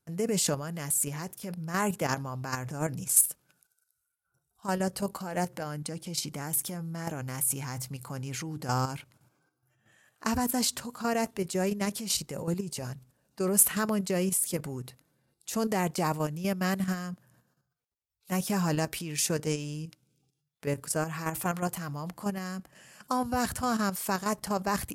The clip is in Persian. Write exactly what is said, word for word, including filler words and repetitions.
بنده به شما نصیحت که مرگ درمان بردار نیست. حالا تو کارت به آنجا کشیده است که مرا نصیحت میکنی رودار. عوضش تو کارت به جایی نکشیده اولی جان. درست همان جایی است که بود. چون در جوانی من هم نه که حالا پیر شده ای. بگذار حرفم را تمام کنم. آن وقت ها هم فقط تا وقتی